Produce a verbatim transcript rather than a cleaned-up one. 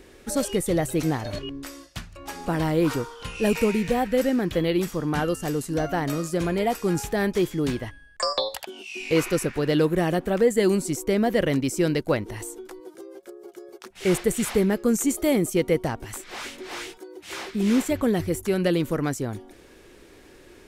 recursos que se le asignaron. Para ello, la autoridad debe mantener informados a los ciudadanos de manera constante y fluida. Esto se puede lograr a través de un sistema de rendición de cuentas. Este sistema consiste en siete etapas. Inicia con la gestión de la información.